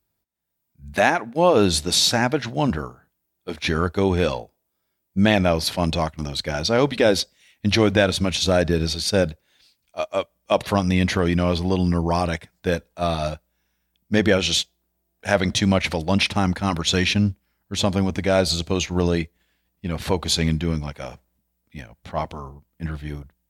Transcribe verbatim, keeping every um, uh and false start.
That was the Savage Wonder of Jericho Hill. Man, that was fun talking to those guys. I hope you guys enjoyed that as much as I did. As I said uh, up front in the intro, you know, I was a little neurotic that uh, maybe I was just having too much of a lunchtime conversation or something with the guys as opposed to really, you know, focusing and doing like a, you know, proper interview